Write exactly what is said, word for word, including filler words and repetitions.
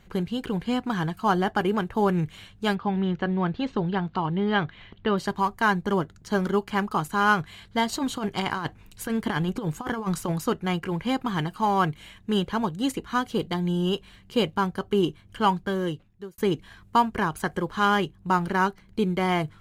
พื้นที่กรุงเทพมหานครและปริมณฑลยังคงมีจำนวนที่สูงอย่างต่อเนื่องโดยเฉพาะการตรวจเชิงรุกแคมป์ก่อสร้างและชุมชนแออัดซึ่งขณะนี้กลุ่มเฝ้าระวังสูงสุดในกรุงเทพมหานครมีทั้งหมดยี่สิบห้าเขตดังนี้เขตบางกะปิคลองเตยดุสิตป้อมปราบศัตรูพ่ายบางรักดินแดง